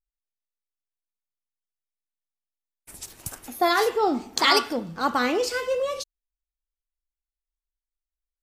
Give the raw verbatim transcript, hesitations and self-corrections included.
अस्सलाम वालेकुम। आप आएंगे शादी में?